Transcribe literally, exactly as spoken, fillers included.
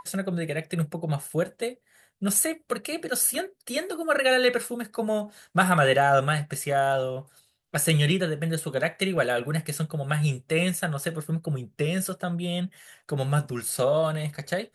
persona como de carácter un poco más fuerte. No sé por qué, pero sí entiendo cómo regalarle perfumes como más amaderados, más especiados. A señoritas depende de su carácter, igual, algunas que son como más intensas, no sé, perfumes como intensos también, como más dulzones, ¿cachai?